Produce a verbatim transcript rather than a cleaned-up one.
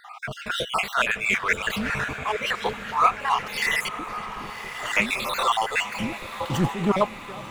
Did you figure out